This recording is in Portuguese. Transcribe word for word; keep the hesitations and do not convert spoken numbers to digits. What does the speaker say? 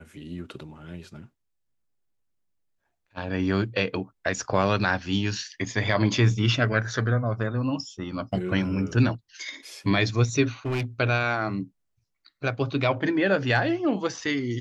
navio e tudo mais, né? Cara, e eu, é, eu- a escola, navios, isso realmente existe. Agora, sobre a novela, eu não sei, não acompanho muito, Aham, não. Mas sim. você foi para para Portugal primeiro a viagem ou você